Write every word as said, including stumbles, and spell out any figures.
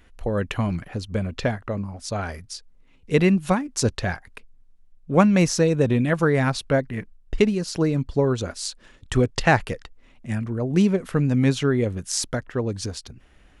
poor atonement has been attacked on all sides. It invites attack. One may say that in every aspect it piteously implores us to attack it and relieve it from the misery of its spectral existence.